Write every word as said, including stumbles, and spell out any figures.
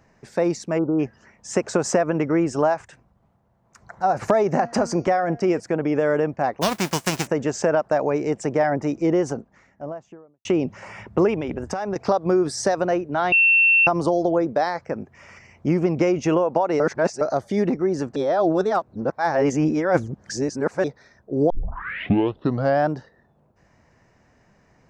face maybe six or seven degrees left. I'm afraid that doesn't guarantee it's going to be there at impact. A lot of people think if they just set up that way, it's a guarantee. It isn't, unless you're a machine. Believe me, by the time the club moves seven, eight, nine, comes all the way back and you've engaged your lower body, a few degrees of the air without easy ear, working hand.